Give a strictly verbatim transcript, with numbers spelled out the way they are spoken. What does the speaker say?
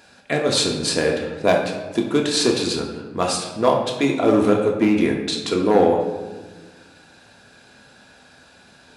Emerson said that the good citizen must not be over-obedient to law.